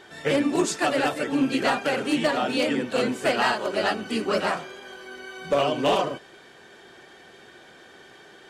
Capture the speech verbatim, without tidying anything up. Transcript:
en busca de la fecundidad perdida al viento encelado de la antigüedad. Del nord